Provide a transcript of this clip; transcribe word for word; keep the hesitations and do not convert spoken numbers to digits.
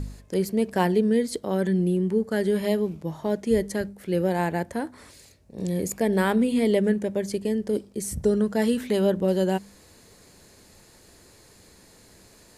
तो इसमें काली मिर्च और नींबू का जो है वो बहुत ही अच्छा फ्लेवर आ रहा था। इसका नाम ही है लेमन पेपर चिकन, तो इस दोनों का ही फ्लेवर बहुत ज़्यादा